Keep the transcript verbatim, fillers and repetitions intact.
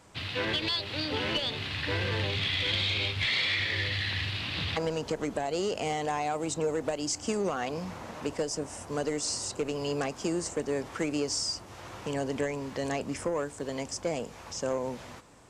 You make me think. I mimicked everybody, and I always knew everybody's cue line because of Mother's giving me my cues for the previous, you know, the during the night before for the next day. So